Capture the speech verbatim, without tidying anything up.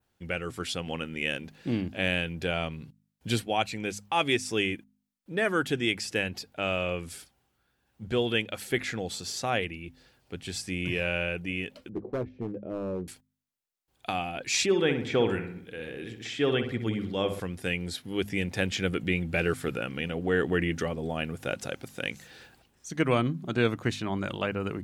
better for someone in the end. Mm. And um, just watching this, obviously, never to the extent of building a fictional society, but just the uh, the the question of uh, shielding children, uh, shielding people you love from things with the intention of it being better for them. You know, where where do you draw the line with that type of thing? It's a good one. I do have a question on that later that we